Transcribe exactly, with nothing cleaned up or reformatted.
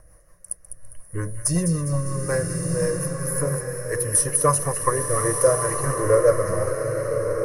Le dimanef est une substance contrôlée dans l'État américain de l'Alabama.